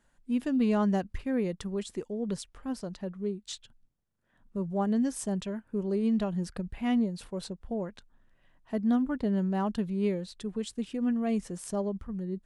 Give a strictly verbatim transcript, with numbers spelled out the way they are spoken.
even beyond that period to which the oldest present had reached. The one in the center, who leaned on his companions for support, had numbered an amount of years to which the human race is seldom permitted